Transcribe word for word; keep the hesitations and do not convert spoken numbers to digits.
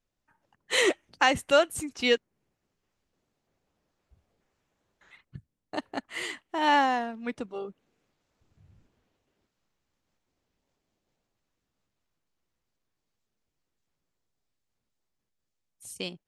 Faz todo sentido. Ah, muito bom. Sim.